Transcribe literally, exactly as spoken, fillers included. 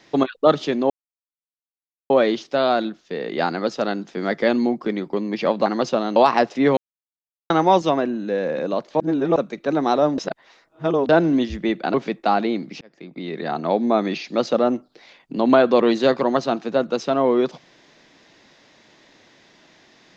وما يقدرش ان هو يشتغل في يعني مثلا في مكان ممكن يكون مش افضل. يعني مثلا واحد فيهم، انا معظم ال- الاطفال اللي انت بتتكلم عليهم مثلا هلو كان مش بيبقى نول في التعليم بشكل كبير. يعني هم مش مثلا ان هم يقدروا يذاكروا مثلا في ثالثه ثانوي ويدخلوا